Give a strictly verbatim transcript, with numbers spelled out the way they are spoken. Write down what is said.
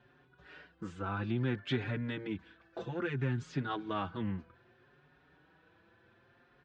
Zalime cehennemi kor edensin Allah'ım.